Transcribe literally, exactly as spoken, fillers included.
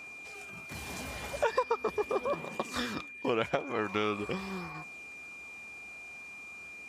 Whatever, dude.